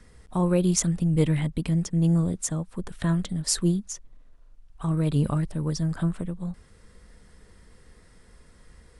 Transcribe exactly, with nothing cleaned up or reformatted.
Already something bitter had begun to mingle itself with the fountain of sweets. Already Arthur was uncomfortable.